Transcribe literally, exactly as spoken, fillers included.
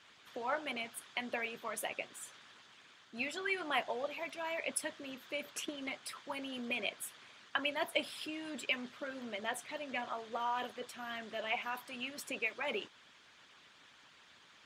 four minutes and thirty-four seconds. Usually with my old hairdryer, it took me fifteen to twenty minutes. I mean, that's a huge improvement. That's cutting down a lot of the time that I have to use to get ready.